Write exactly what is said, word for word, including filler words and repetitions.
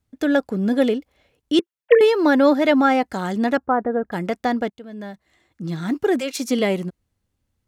ത്തുള്ള കുന്നുകളിൽ ഇത്രയും മനോഹരമായ കാൽനടപ്പാതകൾ കണ്ടെത്താൻ പറ്റുമെന്ന് ഞാൻ പ്രതീക്ഷിച്ചില്ലായിരുന്നു.